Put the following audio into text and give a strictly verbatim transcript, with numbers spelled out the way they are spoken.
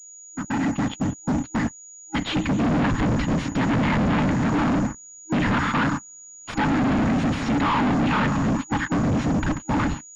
Upon engagement once, the cheek of the elephant stood in hand by the wall. Meanwhile, stubbornly resisted all the arguments that her reason put forth.